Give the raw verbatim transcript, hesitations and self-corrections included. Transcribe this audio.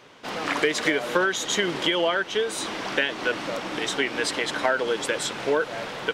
Basically the first two gill arches, that the, basically in this case cartilage that support the